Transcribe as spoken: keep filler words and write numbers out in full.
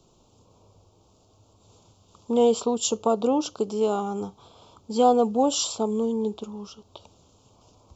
у меня есть лучшая подружка диана диана больше со мной не дружит